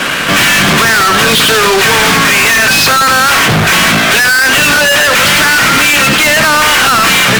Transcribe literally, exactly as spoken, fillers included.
When a rooster woke me at sunup, then I knew that it was time for me to get on up.